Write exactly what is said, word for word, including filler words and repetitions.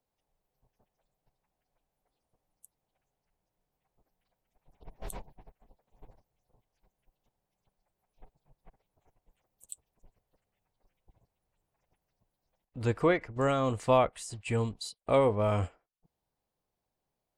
The quick brown fox jumps over